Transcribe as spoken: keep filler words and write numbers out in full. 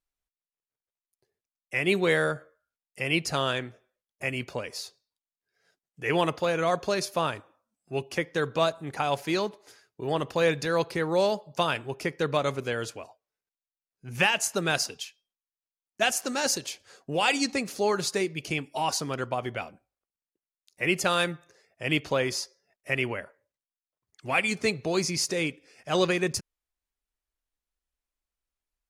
Anywhere, anytime, any place. They want to play it at our place? Fine. We'll kick their butt in Kyle Field. We want to play it at Darrell K. Royal? Fine. We'll kick their butt over there as well. That's the message. That's the message. Why do you think Florida State became awesome under Bobby Bowden? Anytime, any place, anywhere. Why do you think Boise State elevated to